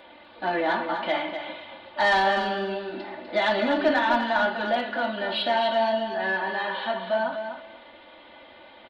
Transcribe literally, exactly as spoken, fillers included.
Oh yeah, okay. Um, يعني ممكن أنا أقول لكم نشارا أنا أحبه